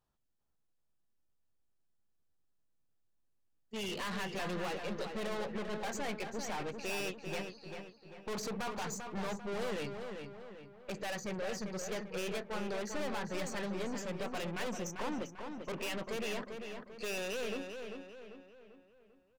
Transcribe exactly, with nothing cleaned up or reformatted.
Sí, ajá, claro, igual. Ento- pero lo que pasa es que tú sabes que ella, por sus papás, no puede estar haciendo eso. Entonces ella, ella, cuando él se levanta, ella sale huyendo y se entra para el mar y se esconde, porque ella no quería que él